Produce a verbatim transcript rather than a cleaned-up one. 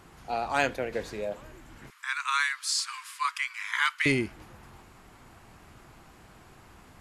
Uh, I am Tony Garcia. And I am so fucking happy.